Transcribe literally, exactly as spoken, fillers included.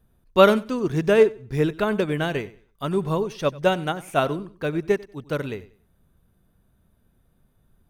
परंतु हृदय भेलकांडविणारे अनुभव शब्दांना सारून कवितेत उतरले.